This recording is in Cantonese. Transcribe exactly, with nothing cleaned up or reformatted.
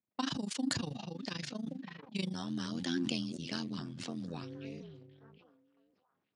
八號風球話好大風，元朗牡丹徑而家橫風橫雨。